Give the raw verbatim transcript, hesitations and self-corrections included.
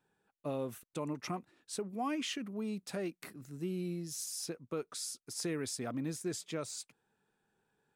of Donald Trump. So why should we take these books seriously? I mean, is this just